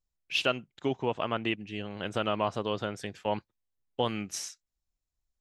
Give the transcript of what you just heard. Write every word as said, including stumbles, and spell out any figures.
stand Goku auf einmal neben Jiren in seiner Master Daughter Instinct Form. Und